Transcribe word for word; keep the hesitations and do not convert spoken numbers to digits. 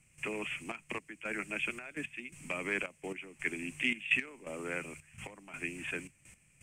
más propietarios nacionales, sí, va a haber apoyo crediticio, va a haber formas de incentivar